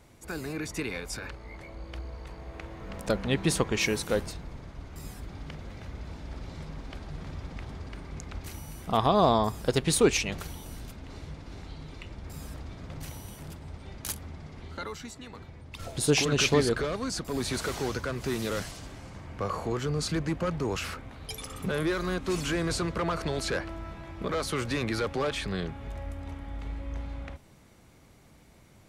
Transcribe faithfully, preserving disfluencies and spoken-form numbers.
Остальные растеряются. Так, мне песок еще искать. Ага, это песочник. Хороший снимок. Песочный Сколько человек. Песка высыпалось из какого-то контейнера. Похоже на следы подошв. Наверное, тут Джеймисон промахнулся. Раз уж деньги заплачены.